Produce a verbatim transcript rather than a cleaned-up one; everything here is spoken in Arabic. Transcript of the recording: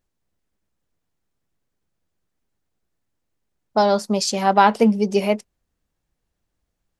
خلاص ماشي، هبعتلك فيديوهات